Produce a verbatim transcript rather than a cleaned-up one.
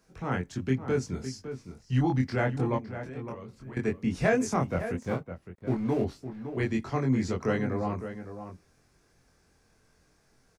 apply to big business, you will be dragged along growth, whether it be here in South Africa or north, where the economies are growing at around